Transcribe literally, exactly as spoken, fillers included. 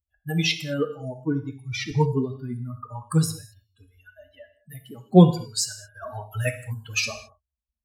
nem is kell a politikus gondolatainak a közvetítője legyen. Neki a kontroll szerepe a legfontosabb.